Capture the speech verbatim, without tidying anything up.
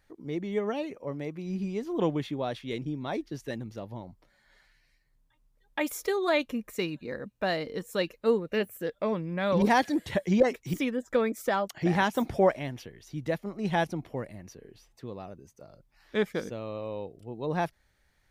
maybe you're right, or maybe he is a little wishy-washy and he might just send himself home. I still like Xavier, but it's like, oh, that's it. Oh no, he has some. Te- he, he see this going south. He fast. has some poor answers. He definitely has some poor answers to a lot of this stuff. Okay. So we'll have